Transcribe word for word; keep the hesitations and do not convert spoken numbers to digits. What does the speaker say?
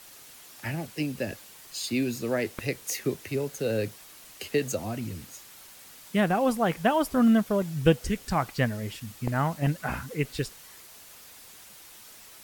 I don't think that she was the right pick to appeal to a kids' audience. Yeah, that was like that was thrown in there for like the TikTok generation, you know, and uh, it just